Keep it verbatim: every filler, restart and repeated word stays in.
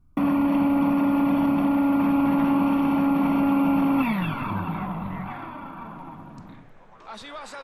Así vas a...